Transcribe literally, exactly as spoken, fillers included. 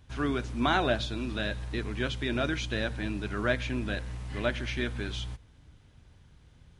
through with my lesson that it will just be another step in the direction that the lectureship is